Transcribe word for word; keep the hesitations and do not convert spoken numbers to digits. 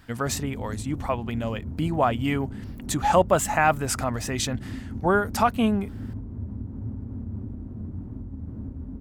University, or as you probably know it, B Y U, to help us have this conversation. We're talking